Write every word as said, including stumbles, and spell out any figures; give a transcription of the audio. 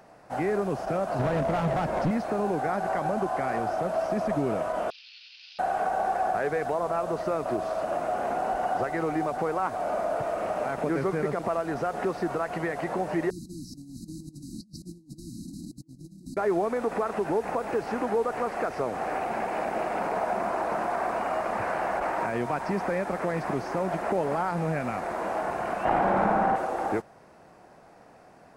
Zagueiro no Santos, vai entrar Batista no lugar de Camanducaia. O Santos se segura. Aí vem bola na área do Santos. Zagueiro Lima foi lá. E o jogo fica paralisado porque o Sidraque vem aqui conferir. Cai o homem do quarto gol, que pode ter sido o gol da classificação. Aí o Batista entra com a instrução de colar no Renato.